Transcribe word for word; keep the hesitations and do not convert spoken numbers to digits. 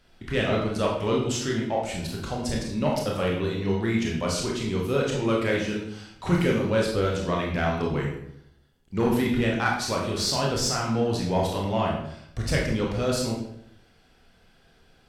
V P N opens up global streaming options for content not available in your region by switching your virtual location quicker than Wes Burns running down the wing. NordVPN acts like your cyber Sam Morsey whilst online, protecting your personal